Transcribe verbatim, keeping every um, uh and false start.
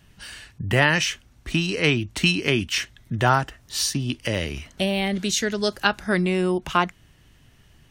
dash P A T H dot C A. And be sure to look up her new podcast.